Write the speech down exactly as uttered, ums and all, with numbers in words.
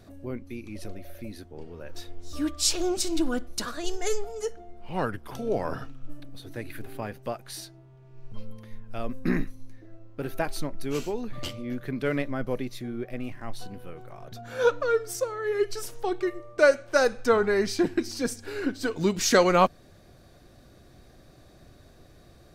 won't be easily feasible, will it? You change into a diamond? Hardcore. So thank you for the five bucks. Um, but if that's not doable, you can donate my body to any house in Vogard. I'm sorry, I just fucking that that donation. It's just so, Loop showing up.